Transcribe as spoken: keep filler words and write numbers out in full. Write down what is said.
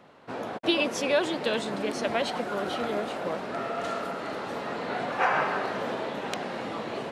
Перед Сережей тоже две собачки получили очко.